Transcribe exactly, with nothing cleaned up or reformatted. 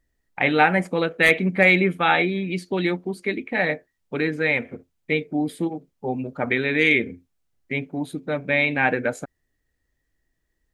Aí lá na escola técnica ele vai escolher o curso que ele quer. Por exemplo, tem curso como cabeleireiro, tem curso também na área da